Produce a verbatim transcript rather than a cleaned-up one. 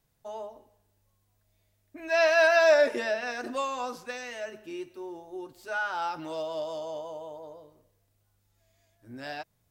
Nervos del Kiturtzamo.